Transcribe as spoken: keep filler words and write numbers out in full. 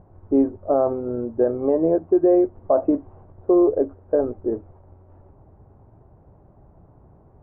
is on the menu today, but it's too expensive.